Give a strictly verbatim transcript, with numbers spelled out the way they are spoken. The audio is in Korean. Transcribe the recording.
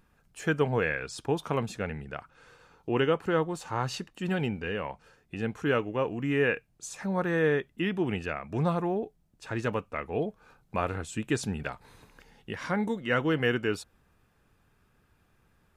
최동호의 스포츠 칼럼 시간입니다. 올해가 프로야구 사십 주년인데요. 이젠 프로야구가 우리의 생활의 일부분이자 문화로 자리 잡았다고 말을 할 수 있겠습니다. 이 한국 야구에 매료돼서